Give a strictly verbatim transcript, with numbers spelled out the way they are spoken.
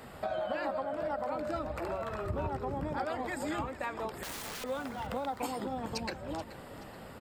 Venga, como venga, como venga, como venga. A ver qué sí. Venga, como venga, como.